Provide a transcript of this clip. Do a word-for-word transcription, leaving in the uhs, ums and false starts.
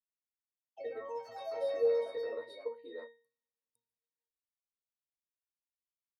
escogida.